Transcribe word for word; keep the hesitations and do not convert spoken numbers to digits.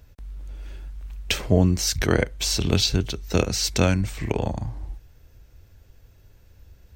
Torn scraps littered the stone floor.